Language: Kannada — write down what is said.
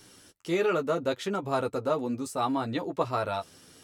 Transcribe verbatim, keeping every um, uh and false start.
ಕೇರಳದ ದಕ್ಷಿಣ ಭಾರತದ ಒಂದು ಸಾಮಾನ್ಯ ಉಪಹಾರ.